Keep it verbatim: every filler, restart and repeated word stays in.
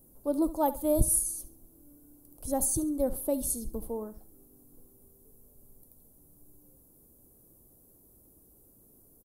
would look like this, because I've seen their faces before.